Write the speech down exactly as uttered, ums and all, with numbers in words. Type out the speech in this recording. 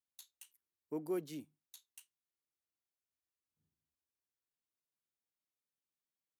ogójì